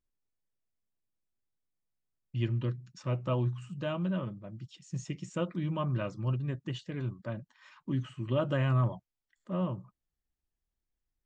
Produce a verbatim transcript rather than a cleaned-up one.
yirmi dört saat daha uykusuz devam edemem ben. Bir kesin sekiz saat uyumam lazım. Onu bir netleştirelim. Ben uykusuzluğa dayanamam. Tamam mı?